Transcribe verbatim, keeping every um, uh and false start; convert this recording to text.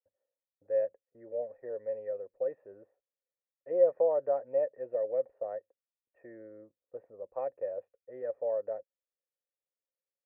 that you won't hear many other places. A F R dot net is our website to listen to the podcast. A F R dot